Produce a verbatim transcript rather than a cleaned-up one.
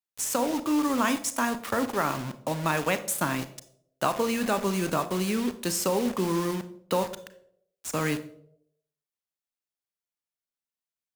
Soul Guru Lifestyle Program on my website w w w dot the soul guru dot sorry